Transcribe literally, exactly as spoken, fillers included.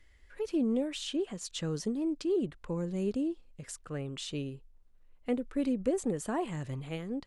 "Pretty nurse she has chosen indeed, poor lady," exclaimed she, "and a pretty business I have in hand.